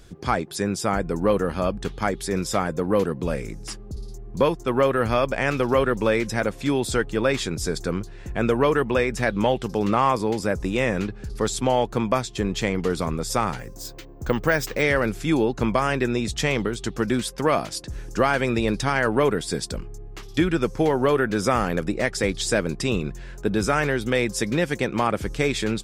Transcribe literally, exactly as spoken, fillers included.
pipes inside the rotor hub to pipes inside the rotor blades. Both the rotor hub and the rotor blades had a fuel circulation system, and the rotor blades had multiple nozzles at the end for small combustion chambers on the sides. Compressed air and fuel combined in these chambers to produce thrust, driving the entire rotor system. Due to the poor rotor design of the X H seventeen, the designers made significant modifications